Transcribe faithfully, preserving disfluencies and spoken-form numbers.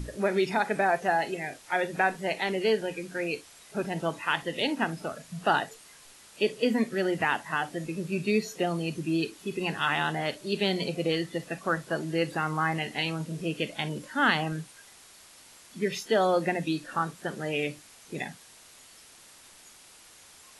when we talk about, uh, you know, I was about to say, and it is like a great potential passive income source, but it isn't really that passive because you do still need to be keeping an eye on it, even if it is just a course that lives online and anyone can take it anytime. You're still going to be constantly, you know,